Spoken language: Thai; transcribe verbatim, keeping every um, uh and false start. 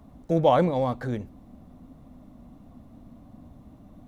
กูบอกให้มึงเอามาคืน